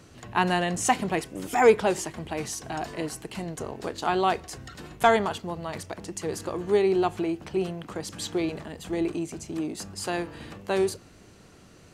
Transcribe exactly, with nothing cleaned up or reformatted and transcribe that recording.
And then in second place, very close second place, uh, is the Kindle, which I liked very much more than I expected to. It's got a really lovely, clean, crisp screen and it's really easy to use. So those